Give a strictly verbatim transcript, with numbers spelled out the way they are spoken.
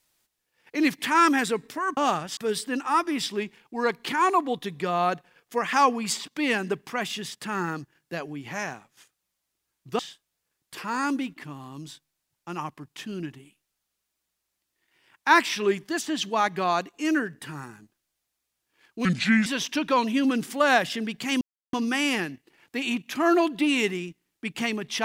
And if time has a purpose, then obviously we're accountable to God for how we spend the precious time that we have. Thus, time becomes an opportunity. Actually, this is why God entered time. When Jesus took on human flesh and became a man, the eternal deity became a child.